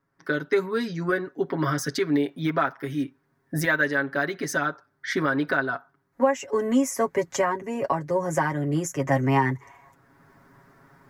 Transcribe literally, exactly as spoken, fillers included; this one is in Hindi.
करते हुए यूएन उप महासचिव ने ये बात कही। ज्यादा जानकारी के साथ शिवानी काला। वर्ष उन्नीस सौ पचानवे और दो हज़ार उन्नीस के दरमियान